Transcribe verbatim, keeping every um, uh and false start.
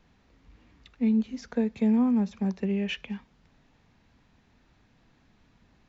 индийское кино на смотрешке